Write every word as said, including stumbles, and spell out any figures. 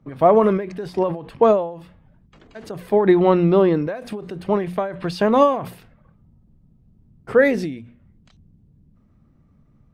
If I want to make this level twelve, that's a forty-one million. That's with the twenty-five percent off. Crazy.